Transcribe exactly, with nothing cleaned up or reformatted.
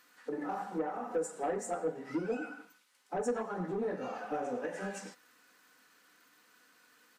Und im achten Jahr des Reichs hat er die Jünger, als er noch ein Junge war, also rechnet,